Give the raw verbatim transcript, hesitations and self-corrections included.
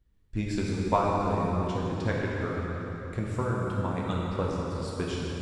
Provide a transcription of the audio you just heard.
Pieces of file data which I detected her confirmed my unpleasant suspicion.